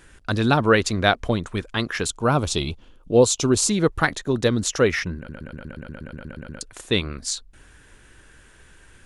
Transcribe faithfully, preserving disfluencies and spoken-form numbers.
and elaborating that point with anxious gravity was to receive a practical demonstration of things.